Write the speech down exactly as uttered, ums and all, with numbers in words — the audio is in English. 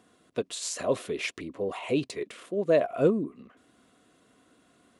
that selfish people hate it for their own.